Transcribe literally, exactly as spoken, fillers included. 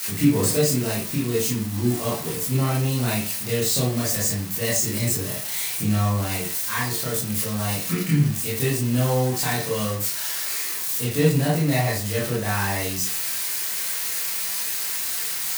for people, especially like people that you grew up with. You know what I mean? Like there's so much that's invested into that. You know, like I just personally feel like if there's no type of, if there's nothing that has jeopardized